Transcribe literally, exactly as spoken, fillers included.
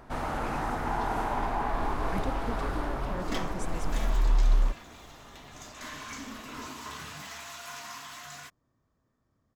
I took particular care to emphasize my point.